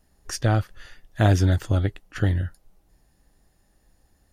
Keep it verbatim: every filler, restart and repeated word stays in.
staff as an athletic trainer.